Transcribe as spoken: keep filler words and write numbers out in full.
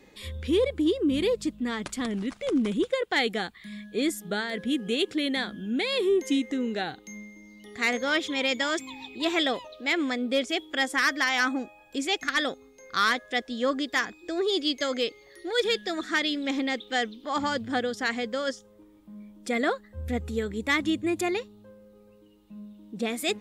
फिर भी मेरे जितना अच्छा नृत्य नहीं कर पाएगा। इस बार भी देख लेना, मैं ही जीतूंगा। खरगोश मेरे दोस्त, यह लो, मैं मंदिर से प्रसाद लाया हूँ, इसे खा लो। आज प्रतियोगिता तुम ही जीतोगे। मुझे तुम्हारी मेहनत पर बहुत भरोसा है दोस्त। चलो प्रतियोगिता जीतने चले। जैसे